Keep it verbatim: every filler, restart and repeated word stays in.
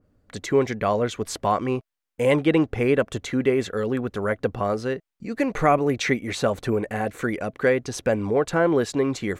to two hundred dollars with SpotMe and getting paid up to two days early with direct deposit, you can probably treat yourself to an ad-free upgrade to spend more time listening to your